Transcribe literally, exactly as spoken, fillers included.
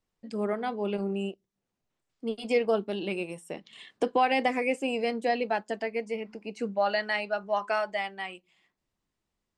ধরো না বলে উনি নিজের গল্পে লেগে গেছে। তো পরে দেখা গেছে ইভেনচুয়ালি বাচ্চাটাকে যেহেতু কিছু বলে নাই বা বকাও দেয় নাই,